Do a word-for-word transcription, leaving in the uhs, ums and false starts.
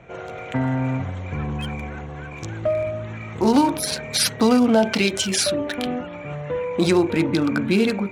Луц всплыл на третьи сутки. Его прибило к берегу